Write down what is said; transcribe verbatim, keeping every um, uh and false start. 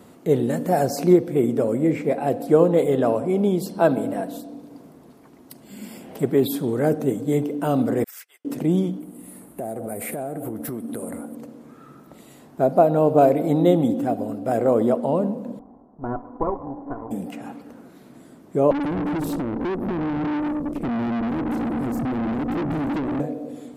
علت اصلی پیدایش ادیان الهی نیز همین است که به صورت یک امر فطری در بشر وجود دارد و بنابراین نمیتوان برای آن مبدأی کرد یا این که